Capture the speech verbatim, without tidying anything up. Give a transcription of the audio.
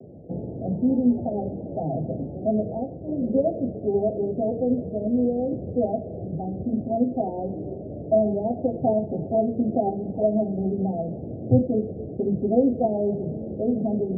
and heating plant spasm. And the actually Dorothy School is open January fifth, nineteen twenty-five, and the actual cost is forty-two thousand four hundred eighty-nine dollars, which is, in today's dollars, eight hundred